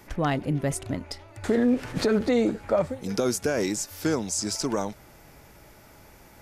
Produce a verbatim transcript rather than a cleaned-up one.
worthwhile investment. In those days, films used to run